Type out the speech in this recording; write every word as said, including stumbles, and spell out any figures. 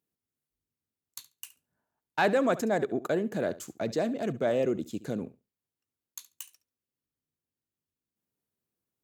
Adama tana da ƙoƙarin karatu a Jami'ar Bayero da ke Kano.